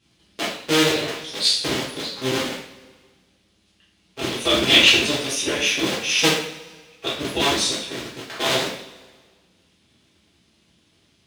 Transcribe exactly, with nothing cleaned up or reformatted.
And the foundations of the threshold shook at the voice of him who called.